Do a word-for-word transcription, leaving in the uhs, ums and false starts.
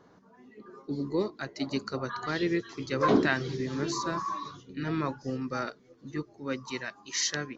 ubwo ategeka abatware be kujya batanga ibimasa n'amagumba byo kubagira ishabi